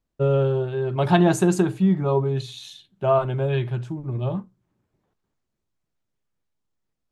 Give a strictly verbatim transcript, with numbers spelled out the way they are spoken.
Äh, man kann ja sehr, sehr viel, glaube ich, da in Amerika tun, oder?